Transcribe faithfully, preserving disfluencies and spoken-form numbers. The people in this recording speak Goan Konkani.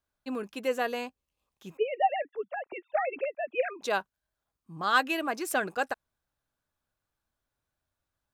म्हूण कितें जालें? कितेंय जाल्यार भुताची सायड घेता ती आमच्या. मागीर म्हाजी सणकता.